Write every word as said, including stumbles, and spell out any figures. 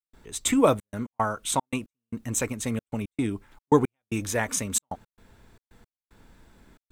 Two of them are Psalm eighteen and Second Samuel twenty-two, where we have the exact same psalm.